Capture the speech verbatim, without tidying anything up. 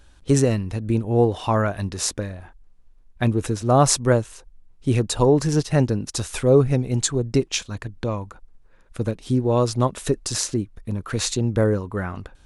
His end had been all horror and despair, and with his last breath he had told his attendants to throw him into a ditch like a dog, for that he was not fit to sleep in a Christian burial ground.